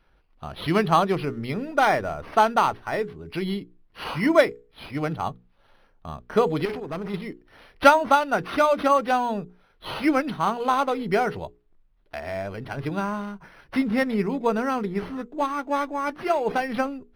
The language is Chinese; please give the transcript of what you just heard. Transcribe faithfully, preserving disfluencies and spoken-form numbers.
啊，徐文长就是明代的三大才子之一，徐渭、徐文长。啊，科普结束，咱们继续。张三呢，悄悄将徐文长拉到一边说：“哎，文长兄啊，今天你如果能让李四呱呱呱叫三声，